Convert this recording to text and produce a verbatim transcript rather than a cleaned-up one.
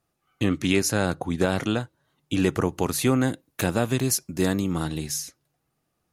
Empieza a cuidarla y le proporciona cadáveres de animales.